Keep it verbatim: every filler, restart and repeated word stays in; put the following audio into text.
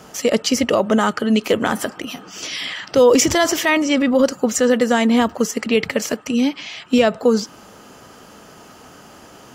से अच्छी सी टॉप बनाकर निकर बना सकती हैं। तो इसी तरह से फ्रेंड्स ये भी बहुत खूबसूरत सा डिज़ाइन है, आपको उससे क्रिएट कर सकती हैं। ये आपको